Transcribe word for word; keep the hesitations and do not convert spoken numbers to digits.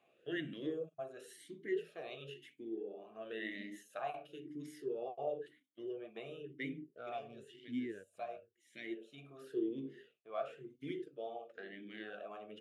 É novo, mas é super diferente. Tipo, o nome é Psyche Kusuo, um nome bem, bem Ah, grande, assim, mas é mentira, cara. Psy- Psyche Kusuo. Eu acho muito bom, cara. É uma- é um anime